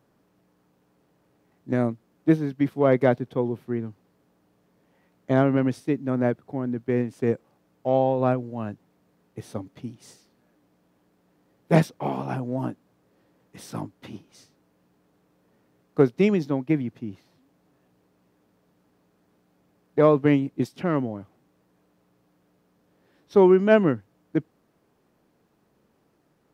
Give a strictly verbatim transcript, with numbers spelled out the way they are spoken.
Now, this is before I got to total freedom. And I remember sitting on that corner of the bed and said, all I want is some peace. That's all I want is some peace. Because demons don't give you peace. They all bring is turmoil. So remember, the,